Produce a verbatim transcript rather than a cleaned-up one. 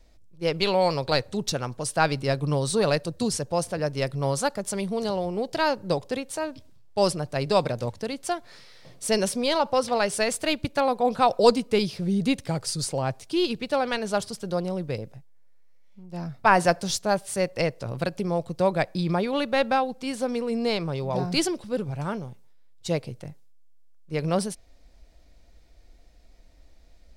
gdje je bilo ono, gled, tu će nam postavi dijagnozu, jer eto tu se postavlja dijagnoza. Kad sam ih unijela unutra, doktorica, poznata i dobra doktorica, se nasmijela, pozvala je sestre i pitala on kao, odite ih vidit kak su slatki, i pitala je mene zašto ste donijeli bebe. Da. Pa zato što se, eto, vrtimo oko toga, imaju li bebe autizam ili nemaju da. Autizam, ko prvo rano. Čekajte. Dijagnoza